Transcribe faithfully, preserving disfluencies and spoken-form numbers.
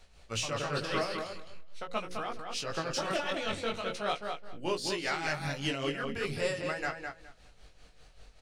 A shuck on a truck? Shuck on a truck? Shuck on a truck? What can I be on shuck on a truck? We'll see. I, you know, your big head might not.